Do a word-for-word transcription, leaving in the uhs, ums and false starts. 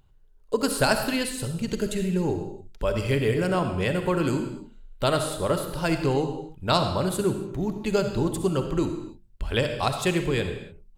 ఒక శాస్త్రీయ సంగీత కచేరీలో పదిహేడేళ్ల నా మేనకోడలు తన స్వరస్థాయితో నా మనసును పూర్తిగా దోచుకున్నప్పుడు భలే ఆశ్చర్యపోయాను.